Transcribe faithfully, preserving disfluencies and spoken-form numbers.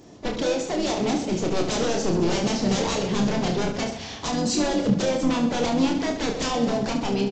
Porque este viernes el secretario de Seguridad Nacional, Alejandro Mayorkas, anunció el desmantelamiento total de un campamento